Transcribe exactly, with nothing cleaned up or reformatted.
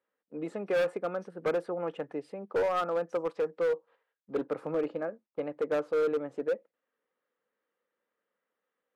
dicen que básicamente se parece un ochenta y cinco a noventa por ciento del perfume original, que en este caso es el M S T.